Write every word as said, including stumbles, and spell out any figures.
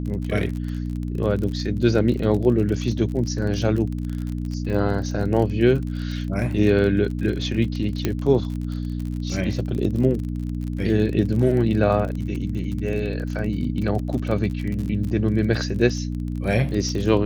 Donc, euh, Ouais. ouais, donc c'est deux amis. Et en gros, le, le fils de comte, c'est un jaloux. C'est un, c'est un envieux. Ouais. Et euh, le, le, celui qui est, qui est pauvre, il, ouais. il s'appelle Edmond. Oui. Et Edmond, il, a, il, est, il, est, il, est, enfin, il, il est en couple avec une, une dénommée Mercedes. Ouais. Et c'est genre